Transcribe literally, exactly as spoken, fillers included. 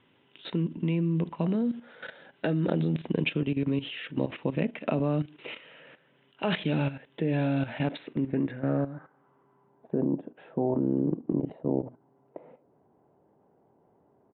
zu nehmen bekomme. Ähm, ansonsten entschuldige mich schon mal vorweg, aber ach ja, der Herbst und Winter sind schon nicht so